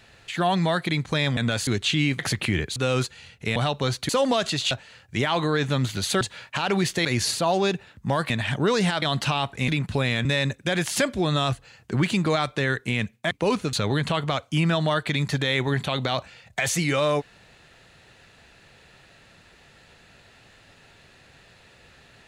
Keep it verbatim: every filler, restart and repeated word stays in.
strong marketing plan and thus to achieve, execute it. So those and will help us to so much as the algorithms, the search. How do we stay a solid market and really have it on top and plan? And then that it's simple enough that we can go out there and both of them. So we're going to talk about email marketing today. We're going to talk about S E O.